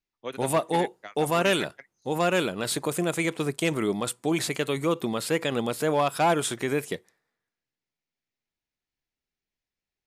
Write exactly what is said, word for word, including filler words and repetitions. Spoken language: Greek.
Ο, Βα, ο, ο Βαρέλα. Ο Βαρέλα, να σηκωθεί να φύγει από το Δεκέμβριο. Μας πούλησε και το γιο του, μας έκανε, μας έβω αχάρισε και τέτοια.